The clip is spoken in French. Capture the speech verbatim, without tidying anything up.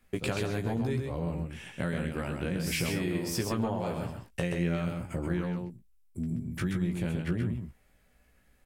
avec Ariana Grande. Oh, Ariana Grande. C'est, c'est vraiment un rêve. A, uh, a real dreamy kind of dream.